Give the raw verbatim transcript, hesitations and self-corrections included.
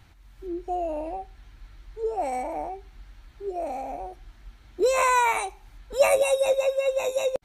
Yeah. Yeah. Yeah. Yeah. Yeah. Yeah. Yeah. Yeah. Yeah. Yeah.